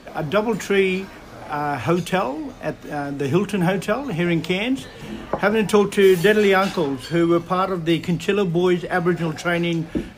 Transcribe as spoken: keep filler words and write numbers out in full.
A DoubleTree uh, hotel at uh, the Hilton Hotel here in Cairns, having to talk to Deadly Uncles, who were part of the Conchilla Boys Aboriginal training